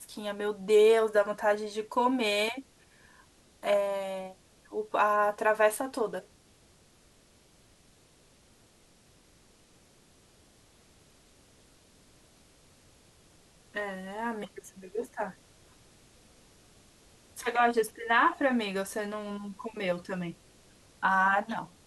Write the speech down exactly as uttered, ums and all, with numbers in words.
Meu Deus, dá vontade de comer é, o- a travessa toda. É, amiga, você vai gostar. Você gosta de espinafre, amiga? Ou você não, não comeu também? Ah, não.